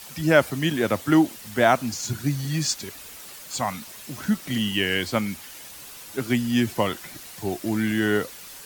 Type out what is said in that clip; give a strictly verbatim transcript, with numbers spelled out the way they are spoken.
de her familier, der blev verdens rigeste, sådan uhyggelige, sådan rige folk på olie